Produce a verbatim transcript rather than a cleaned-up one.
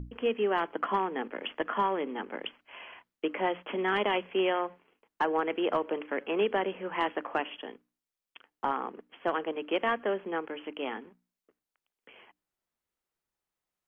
give you out the call numbers, the call-in numbers, because tonight I feel I want to be open for anybody who has a question. Um, so I'm going to give out those numbers again.